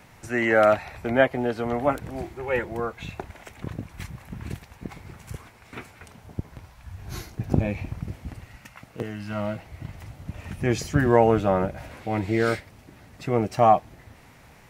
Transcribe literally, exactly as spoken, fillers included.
The uh, the mechanism and what the way it works. Okay, is uh, there's three rollers on it. One here, two on the top,